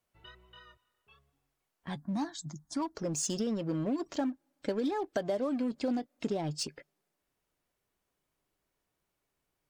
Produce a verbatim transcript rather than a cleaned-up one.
Однажды теплым сиреневым утром ковылял по дороге утенок Крячик.